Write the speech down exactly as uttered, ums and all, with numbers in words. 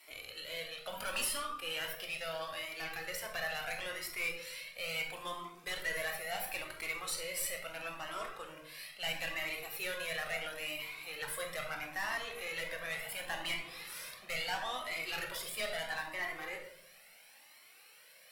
el, el compromiso que ha adquirido eh, la alcaldesa para el arreglo de este eh, pulmón verde de la ciudad, que lo que queremos es eh, ponerlo en valor con la impermeabilización y el arreglo de eh, la fuente ornamental, eh, la impermeabilización también del lago, eh, la reposición de la talanquera de Maret.